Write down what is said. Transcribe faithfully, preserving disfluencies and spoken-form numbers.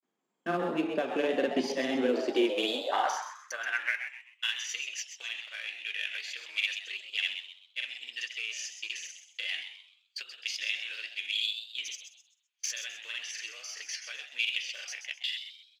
Now we calculate the piston velocity V as seven hundred six point five into ten raised to minus three m. M in this case is ten. So the piston velocity V is seven point zero six five meters per second.